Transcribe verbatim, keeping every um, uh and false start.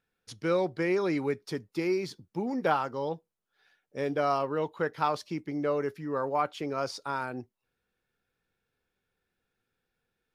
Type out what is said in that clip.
It's Bill Bailey with today's boondoggle. And uh, real quick housekeeping note, if you are watching us on